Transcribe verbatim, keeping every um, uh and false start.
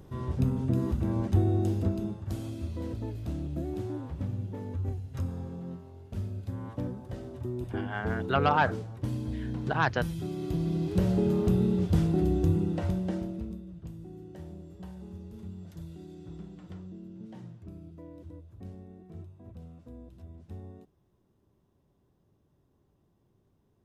อ่าเราเราอาจเราอาจจะ